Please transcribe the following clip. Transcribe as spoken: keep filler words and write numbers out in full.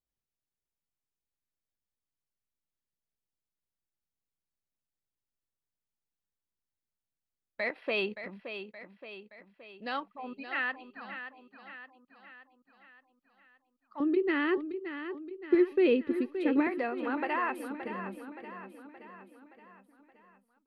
Perfeito. Perfeito. Perfeito. Perfeito. Não, combinado, então. Combinado. Combinado. Perfeito. Fico te aguardando. Um abraço. Um abraço. Um abraço.